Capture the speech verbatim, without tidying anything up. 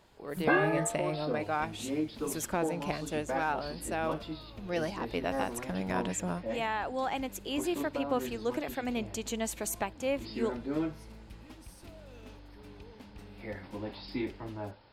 we're doing and saying, oh my gosh, this was causing cancer as well. And so I'm really happy that that's coming out as well. Yeah, well, and it's easy for people, if you look at it from an Indigenous perspective. You'll... Here, we'll let you see it from the